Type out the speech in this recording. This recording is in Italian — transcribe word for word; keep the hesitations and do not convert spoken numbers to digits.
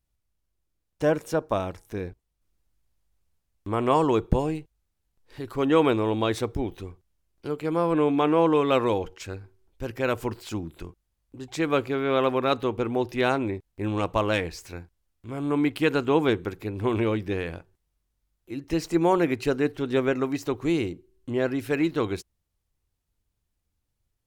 Terza parte. Manolo e poi? Il cognome non l'ho mai saputo. Lo chiamavano Manolo La Roccia, perché era forzuto. Diceva che aveva lavorato per molti anni in una palestra, ma non mi chieda dove perché non ne ho idea. Il testimone che ci ha detto di averlo visto qui mi ha riferito che